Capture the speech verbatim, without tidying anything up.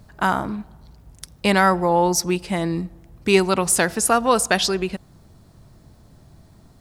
um, in our roles, we can be a little surface level, especially because